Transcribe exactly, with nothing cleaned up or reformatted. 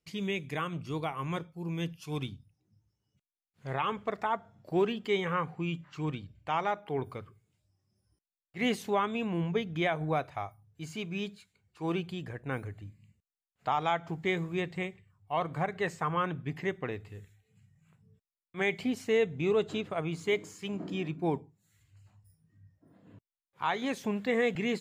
अमेठी में ग्राम जोगा अमरपुर में चोरी। राम प्रताप कोरी के यहाँ हुई चोरी, ताला तोड़कर। गृह स्वामी मुंबई गया हुआ था, इसी बीच चोरी की घटना घटी। ताला टूटे हुए थे और घर के सामान बिखरे पड़े थे। अमेठी से ब्यूरो चीफ अभिषेक सिंह की रिपोर्ट। आइए सुनते हैं गृह